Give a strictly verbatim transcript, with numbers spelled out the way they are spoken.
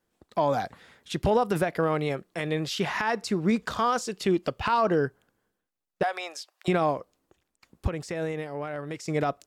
all that. She pulled out the Vecuronium, and then she had to reconstitute the powder. That means, you know, putting saline in it or whatever, mixing it up